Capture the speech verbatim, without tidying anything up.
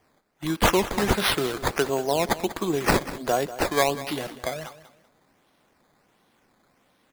Eutrophius asserts that a large population died throughout the empire.